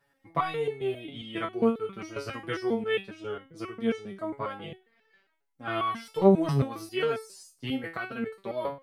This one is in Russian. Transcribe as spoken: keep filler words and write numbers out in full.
компаниями и работают уже за рубежом на эти же зарубежные компании. Что можно вот сделать с теми кадрами, кто